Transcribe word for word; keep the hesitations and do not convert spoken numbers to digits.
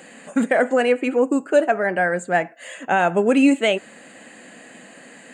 There are plenty of people who could have earned our respect. Uh, but what do you think?